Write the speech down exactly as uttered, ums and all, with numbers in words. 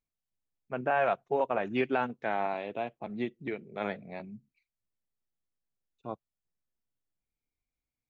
มันได้แบบพวกอะไรยืดร่างกายได้ความยืดหยุ่นอะไรอย่างนั้นชอบ